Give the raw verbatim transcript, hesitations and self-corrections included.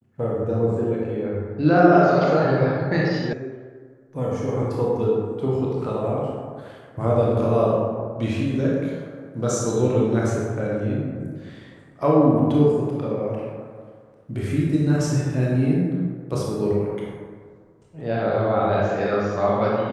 فبدي أمثل لك إياه. لا لا، سؤال سهل بقى. ماشي يلا. طيب، شو حتفضل تاخذ قرار وهذا القرار بيفيدك بس بضر الناس الثانيين، أو تاخذ قرار بفيد الناس الثانيين بس بضرك؟ يا لهوي على الأسئلة الصعبة دي.